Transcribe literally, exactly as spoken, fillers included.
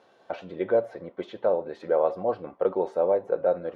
Наша делегация не посчитала для себя возможным проголосовать за данную резолюцию.